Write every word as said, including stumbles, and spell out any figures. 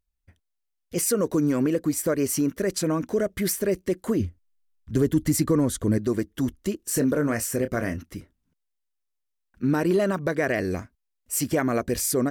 E sono cognomi le cui storie si intrecciano ancora più strette qui, dove tutti si conoscono e dove tutti sembrano essere parenti. Marilena Bagarella si chiama la persona